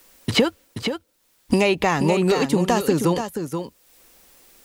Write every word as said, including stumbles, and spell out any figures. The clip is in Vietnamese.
Trước, trước, ngay cả ngôn ngữ chúng ta sử dụng